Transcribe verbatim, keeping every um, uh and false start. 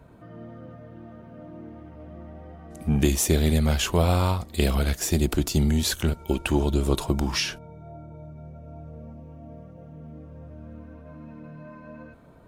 Desserrez les mâchoires et relaxez les petits muscles autour de votre bouche.